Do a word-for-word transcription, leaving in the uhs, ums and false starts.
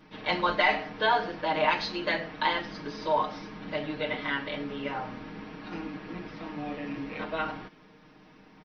And what that does is that it actually that adds to the sauce that you're gonna have in the um. Um, mix some water in there. About